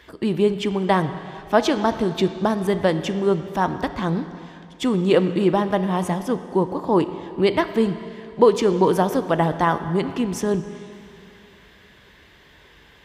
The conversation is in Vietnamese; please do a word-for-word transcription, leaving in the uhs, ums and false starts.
Ủy viên Trung ương Đảng, Phó trưởng Ban Thường trực Ban Dân vận Trung ương Phạm Tất Thắng, Chủ nhiệm Ủy ban Văn hóa Giáo dục của Quốc hội Nguyễn Đắc Vinh, Bộ trưởng Bộ Giáo dục và Đào tạo Nguyễn Kim Sơn